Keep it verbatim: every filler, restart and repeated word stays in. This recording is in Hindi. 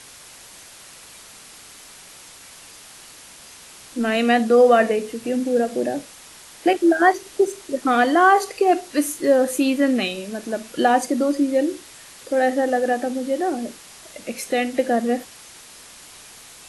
नहीं, मैं दो बार देख चुकी हूँ पूरा पूरा। लाइक लास्ट के, हाँ लास्ट के इस सीजन नहीं, मतलब लास्ट के दो सीजन थोड़ा ऐसा लग रहा था मुझे ना, एक्सटेंड कर रहे हैं।